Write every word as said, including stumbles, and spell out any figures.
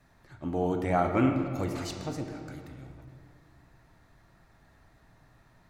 뭐 대학은 거의 사십 퍼센트 가까이 돼요.